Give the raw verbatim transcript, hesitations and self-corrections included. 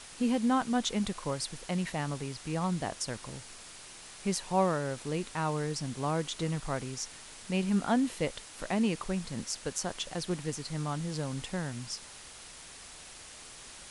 He had not much intercourse with any families beyond that circle. His horror of late hours and large dinner parties made him unfit for any acquaintance but such as would visit him on his own terms.